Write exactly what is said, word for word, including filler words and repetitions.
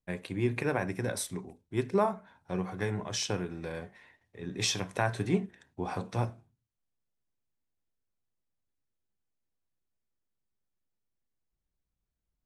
كبير كده. بعد كده اسلقه يطلع، اروح جاي مقشر ال- القشرة بتاعته دي واحطها.